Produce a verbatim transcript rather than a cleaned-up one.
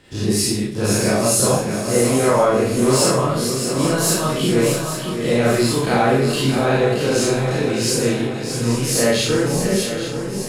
desse, dessa gravação é em ordem de duas semanas. E na semana que vem é a vez do Caio, que vai trazer uma entrevista aí em sete perguntas.